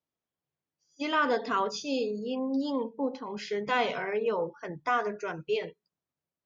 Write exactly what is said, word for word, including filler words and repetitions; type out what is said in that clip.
希腊的陶器因应不同时代而有很大的转变。